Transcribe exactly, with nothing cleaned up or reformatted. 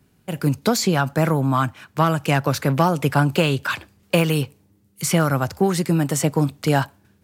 järkyn tosiaan perumaan Valkeakosken Valtikan keikan. Eli seuraavat kuusikymmentä sekuntia